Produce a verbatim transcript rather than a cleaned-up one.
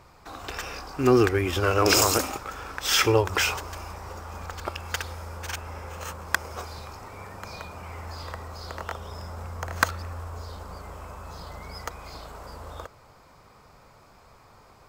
Another reason I don't like slugs.